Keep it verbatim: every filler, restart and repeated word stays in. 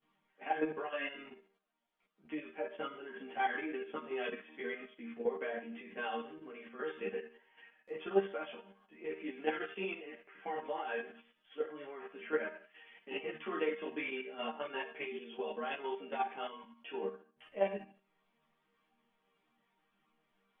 having Brian do Pet Sounds in its entirety is something I've experienced before back in two thousand when he first did it. It's really special. If you've never seen it performed live, it's certainly worth the trip. And his tour dates will be uh, on that page as well, brian wilson dot com tour. And